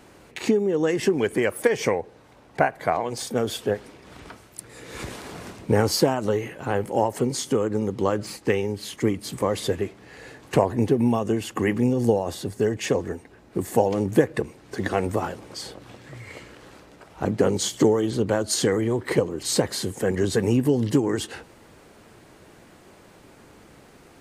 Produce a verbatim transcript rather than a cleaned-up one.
accumulation with the official Pat Collins snow stick. Now, sadly, I've often stood in the blood-stained streets of our city talking to mothers grieving the loss of their children who've fallen victim to gun violence. I've done stories about serial killers, sex offenders, and evildoers